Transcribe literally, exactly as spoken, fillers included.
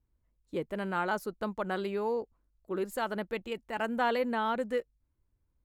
எத்தன நாளா சுத்தம் பண்ணலையோ, குளிர்சாதன பெட்டிய தெறந்தாலே நாறுது.